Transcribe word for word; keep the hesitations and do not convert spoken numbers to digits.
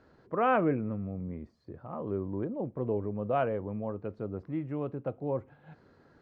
в правильному місці. Алілуя. Ну, продовжуємо далі, ви можете це досліджувати також.